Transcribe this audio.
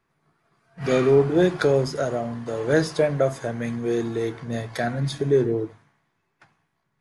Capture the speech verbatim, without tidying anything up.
The roadway curves around the west end of Hemingway Lake near Cannonsville Road.